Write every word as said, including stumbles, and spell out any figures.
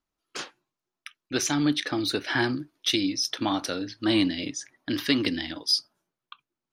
The sandwich comes with ham, cheese, tomatoes, mayonnaise, and fingernails.